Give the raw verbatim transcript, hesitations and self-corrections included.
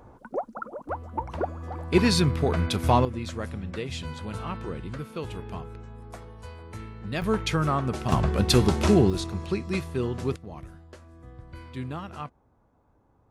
It is important to follow these recommendations when operating the filter pump. Never turn on the pump until the pool is completely filled with water. Do not operate